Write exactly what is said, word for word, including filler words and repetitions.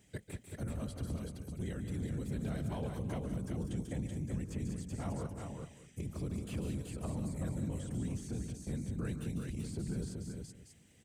I don't know how to define it. We are dealing with a diabolical government that will do anything to retain its power, including killing its own, and the most recent and breaking piece of this